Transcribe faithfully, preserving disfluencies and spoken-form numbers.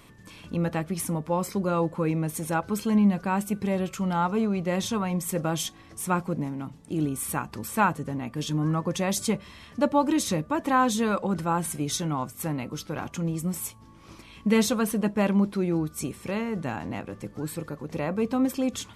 Ima takvih samoposluga u kojima se zaposleni na kasi preračunavaju i dešava im se baš svakodnevno ili iz sata u sat, da ne kažemo mnogo češće, da pogreše pa traže od vas više novca nego što račun iznosi. Dešava se da permutuju cifre, da ne vrate kusur kako treba i tome slično.